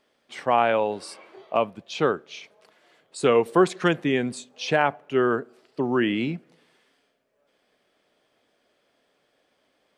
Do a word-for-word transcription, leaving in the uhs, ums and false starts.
trials of the church. So First Corinthians chapter three.